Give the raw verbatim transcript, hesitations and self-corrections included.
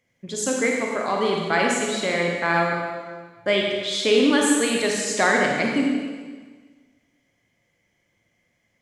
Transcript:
I'm just so grateful for all the advice you shared about, like, shamelessly just starting. I think